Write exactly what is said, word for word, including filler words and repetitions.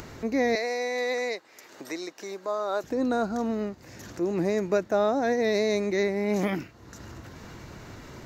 दिल की बात न हम तुम्हें बताएंगे।